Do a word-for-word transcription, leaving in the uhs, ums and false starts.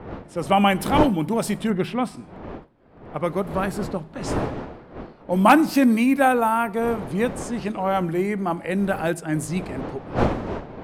Das war mein Traum und du hast die Tür geschlossen. Aber Gott weiß es doch besser. Und manche Niederlage wird sich in eurem Leben am Ende als ein Sieg entpuppen.